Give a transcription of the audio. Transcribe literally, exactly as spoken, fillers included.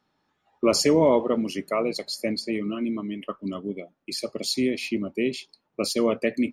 La seua obra musical és extensa i unànimement reconeguda, i s'aprecia així mateix la seua tècnica.